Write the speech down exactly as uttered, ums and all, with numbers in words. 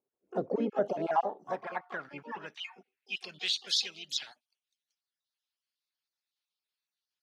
Acull material de caràcter divulgatiu i també especialitzat.